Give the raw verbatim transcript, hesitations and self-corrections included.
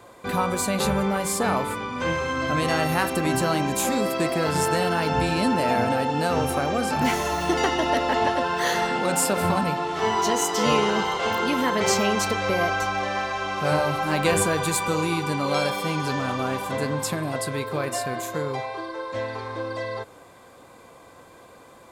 conversation with myself. I mean, I'd have to be telling the truth because then I'd be in there and I'd know if I wasn't. What's so funny? Just you. You haven't changed a bit. Well, I guess I've just believed in a lot of things in my life that didn't turn out to be quite so true.